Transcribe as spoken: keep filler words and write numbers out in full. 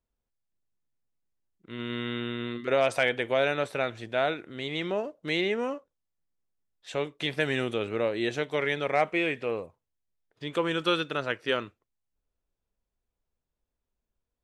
Mm, bro, hasta que te cuadren los trams y tal, mínimo, mínimo, son quince minutos, bro. Y eso corriendo rápido y todo. Cinco minutos de transacción.